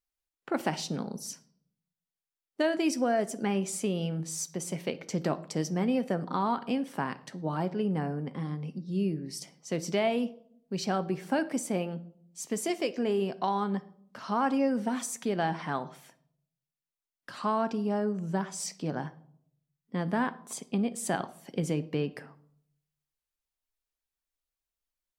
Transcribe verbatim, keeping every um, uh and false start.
Professionals. Though these words may seem specific to doctors, many of them are in fact widely known and used. So today we shall be focusing specifically on cardiovascular health. Cardiovascular. Now that in itself is a big